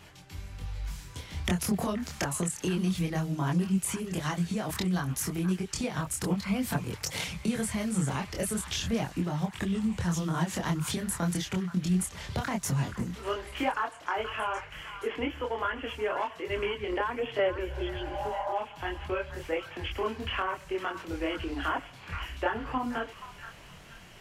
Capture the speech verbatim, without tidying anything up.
Dazu kommt, dass es ähnlich wie in der Humanmedizin gerade hier auf dem Land zu wenige Tierärzte und Helfer gibt. Iris Hense sagt, es ist schwer, überhaupt genügend Personal für einen vierundzwanzig-Stunden-Dienst bereitzuhalten. So ein Tierarztalltag ist nicht so romantisch, wie er oft in den Medien dargestellt ist. Es ist oft ein zwölf bis sechzehn Stunden Tag, den man zu bewältigen hat. Dann kommen natürlich